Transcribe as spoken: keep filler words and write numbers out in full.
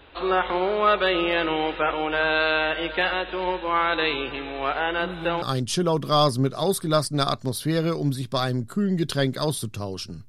Ein Chillout-Rasen mit ausgelassener Atmosphäre, um sich bei einem kühlen Getränk auszutauschen.